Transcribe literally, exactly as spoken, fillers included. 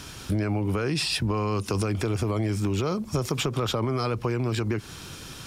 nie mógł wejść, bo to zainteresowanie jest duże, za co przepraszamy, no ale pojemność obiektu